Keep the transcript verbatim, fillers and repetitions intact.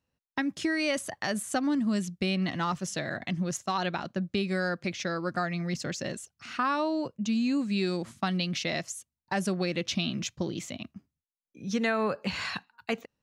I'm curious, as someone who has been an officer and who has thought about the bigger picture regarding resources, how do you view funding shifts as a way to change policing? You know, I th-